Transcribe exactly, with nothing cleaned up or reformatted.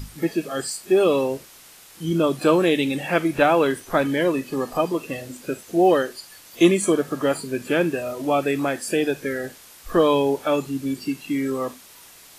bitches are still, you know, donating in heavy dollars primarily to Republicans to thwart any sort of progressive agenda, while they might say that they're pro-L G B T Q or